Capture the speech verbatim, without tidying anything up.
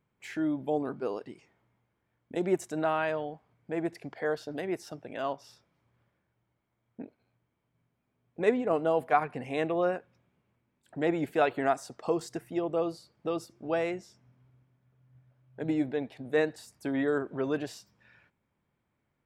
true vulnerability. Maybe it's denial, maybe it's comparison, maybe it's something else. Maybe you don't know if God can handle it. Maybe you feel like you're not supposed to feel those, those ways. Maybe you've been convinced through your religious